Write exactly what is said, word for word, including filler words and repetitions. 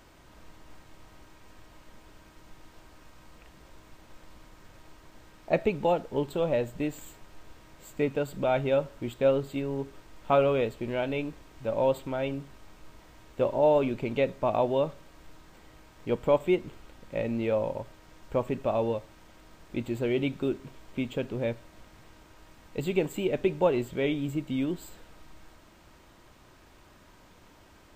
EpicBot also has this status bar here which tells you how long it has been running, the ores mined, the ore you can get per hour, your profit, and your profit per hour, which is a really good feature to have. As you can see, EpicBot is very easy to use.